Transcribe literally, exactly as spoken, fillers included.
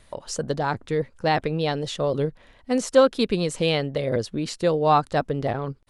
said the doctor, clapping me on the shoulder, and still keeping his hand there as we still walked up and down.